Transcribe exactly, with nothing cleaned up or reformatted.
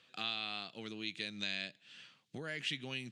uh, over the weekend that we're actually going